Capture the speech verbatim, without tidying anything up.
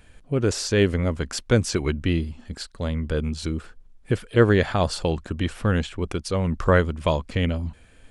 "What a saving of expense it would be," exclaimed Ben Zoof, "if every household could be furnished with its own private volcano."